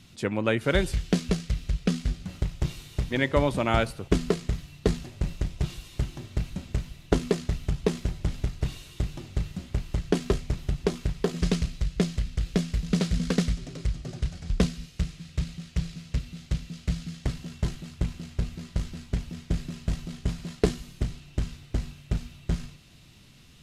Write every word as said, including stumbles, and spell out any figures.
Escuchemos la diferencia. Miren cómo sonaba esto.